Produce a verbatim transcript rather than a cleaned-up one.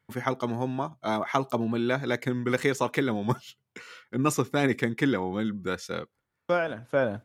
وفي حلقة مهمة حلقة مملة لكن بالأخير صار كله ممل. النص الثاني كان كله ممل بهذا السبب. فعلا فعلا